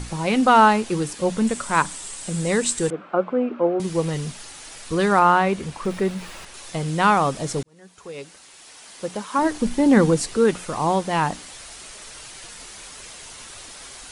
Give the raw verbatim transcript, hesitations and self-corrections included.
By and by it was opened a crack, and there stood an ugly old woman, blear-eyed and crooked, and gnarled as a winter twig. But the heart within her was good for all that.